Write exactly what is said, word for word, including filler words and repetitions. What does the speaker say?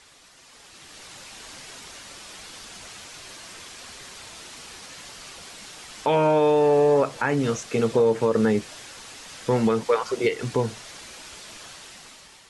Oh, años que no juego Fortnite. Fue un buen juego en su tiempo.